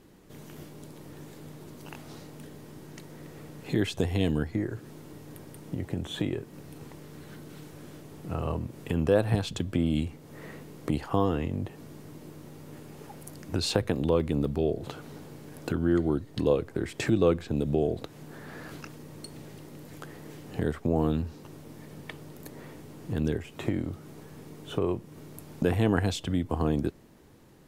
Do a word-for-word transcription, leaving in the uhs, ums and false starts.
Here's the hammer here. You can see it. Um, and that has to be behind the second lug in the bolt, the rearward lug. There's two lugs in the bolt. Here's one, and there's two. So the hammer has to be behind it.